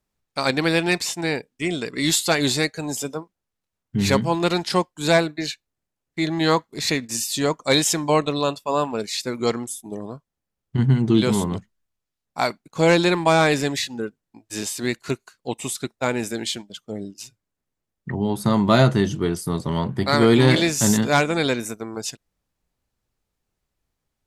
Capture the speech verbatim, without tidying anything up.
Ya animelerin hepsini değil de yüz tane yüze yakın izledim. Hı hı. Japonların çok güzel bir filmi yok, şey dizisi yok. Alice in Borderland falan var işte görmüşsündür onu. Hı hı, duydum Biliyorsundur. onu. Abi, Korelilerin bayağı izlemişimdir dizisi. Bir kırk, otuz kırk tane izlemişimdir Koreli dizi. O sen bayağı tecrübelisin o zaman. Peki Abi, böyle hani İngilizlerden neler izledim mesela?